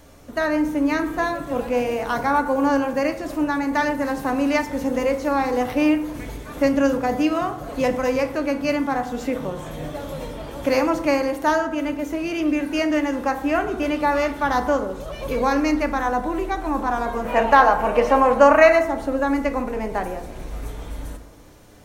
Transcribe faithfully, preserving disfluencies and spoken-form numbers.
De enseñanza porque acaba con uno de los derechos fundamentales de las familias, que es el derecho a elegir centro educativo y el proyecto que quieren para sus hijos. Creemos que el Estado tiene que seguir invirtiendo en educación y tiene que haber para todos, igualmente para la pública como para la concertada, porque somos dos redes absolutamente complementarias.